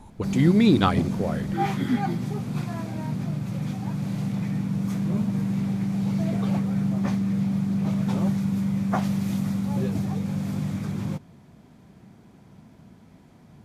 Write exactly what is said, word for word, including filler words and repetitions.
What do you mean? I inquired.